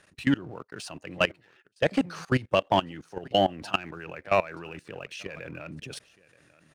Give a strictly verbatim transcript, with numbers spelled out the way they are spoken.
computer work or something, like that could creep up on you for a long time where you're like, oh, I really feel like shit, and I'm just